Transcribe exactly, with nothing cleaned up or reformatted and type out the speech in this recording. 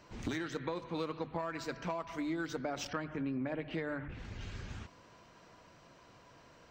Leaders of both political parties have talked for years about strengthening Medicare.